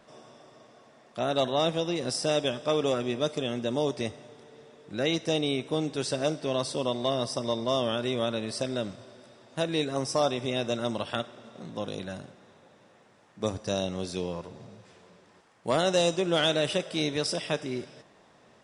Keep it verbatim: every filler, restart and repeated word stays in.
قال الرافضي: السابع قول أبي بكر عند موته: ليتني كنت سألت رسول الله صلى الله عليه وعلى وسلم هل للأنصار في هذا الأمر حق؟ انظر إلى بهتان وزور. وهذا يدل على شكه في صحة